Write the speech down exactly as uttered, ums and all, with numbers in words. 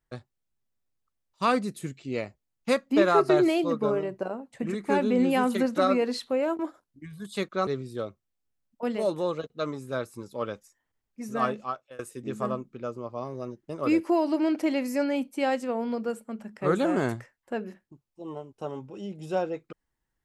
Haydi Türkiye. Hep İlk beraber ödül neydi bu sloganı. arada? Büyük Çocuklar ödül beni yüzük yazdırdı bu ekran, yarışmaya ama yüzük ekran televizyon. Bol OLED. bol reklam izlersiniz O L E D. Siz Güzel. I- I- L C D Güzel. falan, plazma falan zannetmeyin, O L E D. Büyük oğlumun televizyona ihtiyacı var. Onun odasına takarız Öyle mi? artık. Tabii. Tamam tamam, bu iyi, güzel reklam.